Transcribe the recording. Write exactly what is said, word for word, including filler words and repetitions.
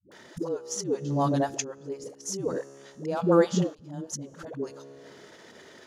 flow of sewage long enough to replace the sewer, the operation becomes incredibly